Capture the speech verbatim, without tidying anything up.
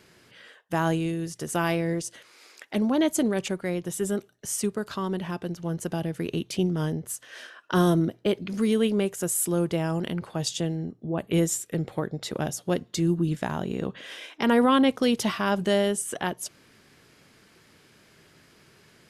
values, desires. And when it's in retrograde, this isn't super common. It happens once about every eighteen months. Um, it really makes us slow down and question what is important to us. What do we value? And ironically, to have this at